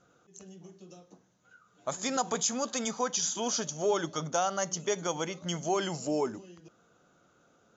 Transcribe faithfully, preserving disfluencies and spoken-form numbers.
Афина, почему ты не хочешь слушать Волю, когда она тебе говорит не волю волю?